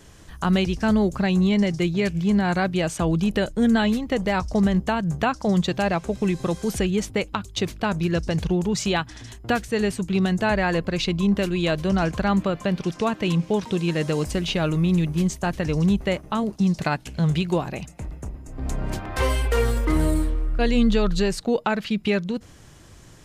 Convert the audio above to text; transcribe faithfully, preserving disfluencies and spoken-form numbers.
Americano-ucrainiene de ieri din Arabia Saudită, înainte de a comenta dacă o încetare a focului propusă este acceptabilă pentru Rusia. Taxele suplimentare ale președintelui Donald Trump pentru toate importurile de oțel și aluminiu din Statele Unite au intrat în vigoare. Călin Georgescu ar fi pierdut